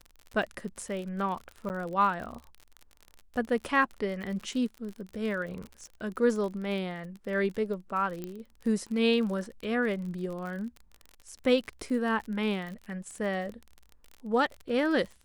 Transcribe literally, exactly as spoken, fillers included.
but could say naught for a while. But the captain and chief of the Barings, a grizzled man, very big of body, whose name was Arinbjorn, spake to that man and said, What aileth